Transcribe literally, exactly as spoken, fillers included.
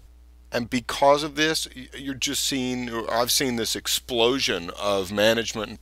And because of this, you're just seeing, I've seen this explosion of management and